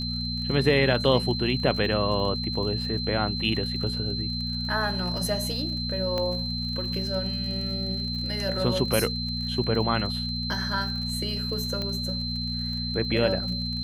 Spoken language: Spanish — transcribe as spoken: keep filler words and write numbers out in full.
Yo pensé que era todo sí. futurista, pero tipo que se pegaban tiros y cosas así. Ah, no, o sea, sí, pero porque son medio robots. Son super, superhumanos. Ajá, sí, justo, justo. Re piola.